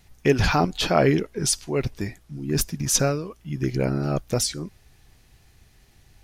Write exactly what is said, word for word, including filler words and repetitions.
El Hampshire es fuerte, muy estilizado y de gran adaptación.